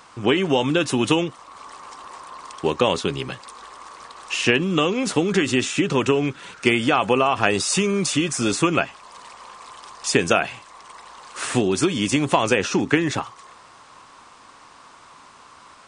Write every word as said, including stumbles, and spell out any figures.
为我们的祖宗。我告诉你们，神能从这些石头中给亚伯拉罕兴起子孙来。现在斧子已经放在树根上，